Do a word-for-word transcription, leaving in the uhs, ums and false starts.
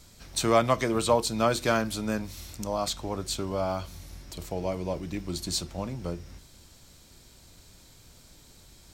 to uh, not get the results in those games, and then in the last quarter to uh, to fall over like we did was disappointing. But